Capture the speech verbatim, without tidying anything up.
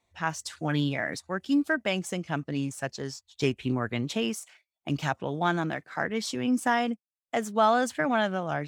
past twenty years, working for banks and companies such as J P Morgan Chase and Capital One on their card issuing side, as well as for one of the large,